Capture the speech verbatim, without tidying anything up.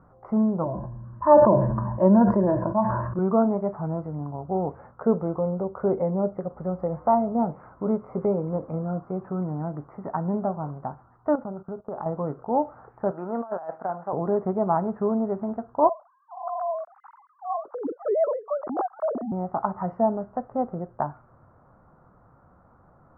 진동, 파동, 에너지가 있어서 물건에게 전해지는 거고, 그 물건도 그 에너지가 부정적으로 쌓이면 우리 집에 있는 에너지에 좋은 영향을 미치지 않는다고 합니다. 실제로 저는 그렇게 알고 있고, 저 미니멀 라이프를 하면서 올해 되게 많이 좋은 일이 생겼고, 그래서 아 다시 한번 시작해야 되겠다